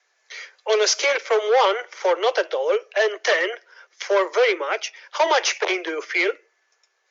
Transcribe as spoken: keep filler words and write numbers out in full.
On a scale from one for not at all and ten for very much, how much pain do you feel?